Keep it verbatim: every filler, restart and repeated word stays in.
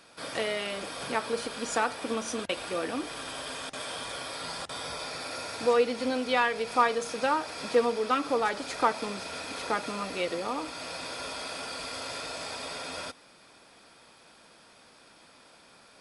Ee, yaklaşık bir saat kurumasını bekliyorum. Bu ayırıcının diğer bir faydası da camı buradan kolayca çıkartmamız, çıkartmama geliyor.